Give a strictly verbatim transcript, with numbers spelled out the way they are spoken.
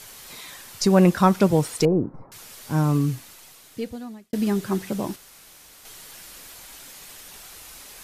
to an uncomfortable state. Um, People don't like to be uncomfortable.